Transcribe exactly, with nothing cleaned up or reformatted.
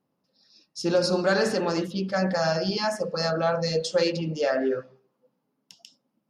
Si los umbrales se modifican cada día, se puede hablar de trading diario.